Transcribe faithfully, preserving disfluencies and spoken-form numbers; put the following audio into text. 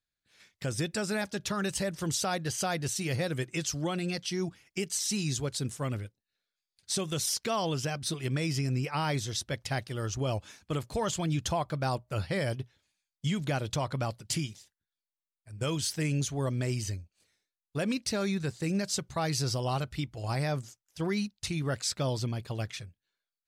Because it doesn't have to turn its head from side to side to see ahead of it. It's running at you. It sees what's in front of it. So the skull is absolutely amazing, and the eyes are spectacular as well. But, of course, when you talk about the head, you've got to talk about the teeth. And those things were amazing. Let me tell you the thing that surprises a lot of people. I have three T-Rex skulls in my collection.